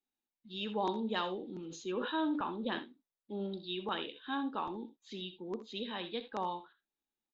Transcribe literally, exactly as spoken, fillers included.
以往有唔少香港人誤以為香港自古只係一個